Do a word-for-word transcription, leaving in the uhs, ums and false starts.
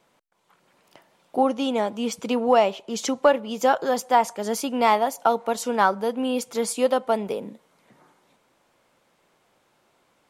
Coordina, distribueix i supervisa les tasques assignades al personal d'administració dependent.